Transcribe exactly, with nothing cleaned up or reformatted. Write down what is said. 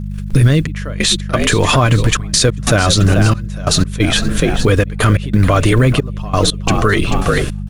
They may be traced up to a height of between seven thousand and nine thousand feet, where they become hidden by the irregular piles of debris.